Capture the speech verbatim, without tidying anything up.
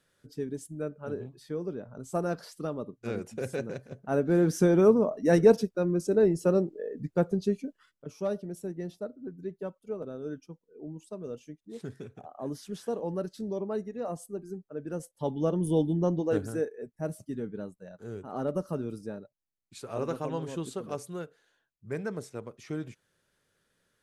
çevresinden Hı hı. hani şey olur ya hani sana yakıştıramadım hani Evet. gibisinden. Hani böyle bir söyle olur mu? Ya gerçekten mesela insanın e, dikkatini çekiyor. Ya şu anki mesela gençlerde de direkt yaptırıyorlar. Yani öyle çok umursamıyorlar. Çünkü niye? A- Alışmışlar. Onlar için normal geliyor. Aslında bizim hani biraz tabularımız olduğundan Hı dolayı bize hı. e, ters geliyor biraz da yani. Evet. Ha, arada kalıyoruz yani. İşte arada Arada kalmamış kalmamak olsak kötü oluyor. aslında ben de mesela bak- şöyle